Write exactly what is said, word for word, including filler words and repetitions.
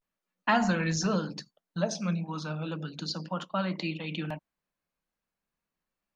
As a result, less money was available to support quality radio networks.